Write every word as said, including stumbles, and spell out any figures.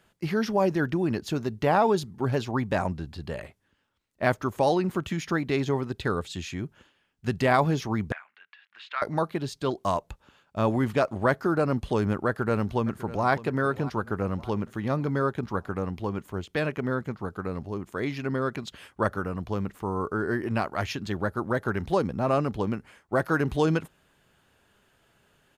here's why they're doing it. So the Dow is, has rebounded today. After falling for two straight days over the tariffs issue, the Dow has rebounded. The stock market is still up. Uh, we've got record unemployment, record unemployment record for black unemployment Americans, for black record unemployment black. for young Americans, record unemployment for Hispanic Americans, record unemployment for Asian Americans, record unemployment for, or, or not, I shouldn't say record, record employment, not unemployment, record employment.